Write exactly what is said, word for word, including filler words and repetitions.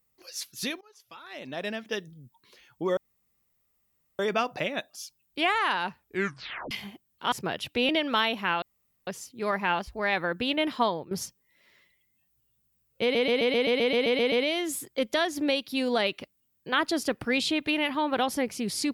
was, Zoom was fine. I didn't have to worry, worry about pants. Yeah. It's as much. Being in my house, your house, wherever, being in homes, it it, it, it, it, it, it, it, it is, it does make you like, not just appreciate being at home, but also makes you super